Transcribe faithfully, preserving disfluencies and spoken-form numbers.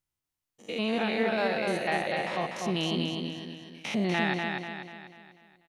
It helps me connect